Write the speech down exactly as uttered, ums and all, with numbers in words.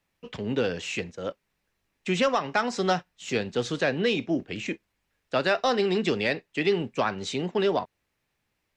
同的选择。九仙网当时呢选择是在内部培训，早在二零零九年决定转型互联网